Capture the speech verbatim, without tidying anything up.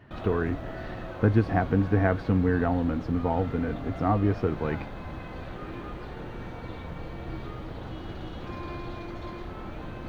story that just happens to have some weird elements involved in it. It's obvious that, like,